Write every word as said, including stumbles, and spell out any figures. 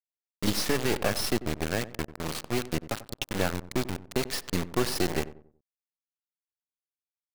Il savait assez de grec pour jouir des particularités du texte qu'il possédait.